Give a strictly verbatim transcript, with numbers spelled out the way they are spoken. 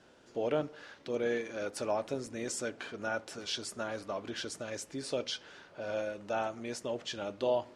Sporen, torej celoten znesek nad šestnajst, dobrih šestnajst tisoč, da mestna občina do